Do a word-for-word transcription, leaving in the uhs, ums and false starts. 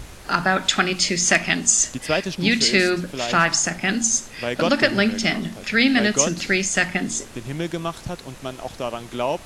about twenty-two seconds. YouTube, five seconds. But look at LinkedIn, three minutes and three seconds. Den Himmel gemacht hat und man auch daran glaubt,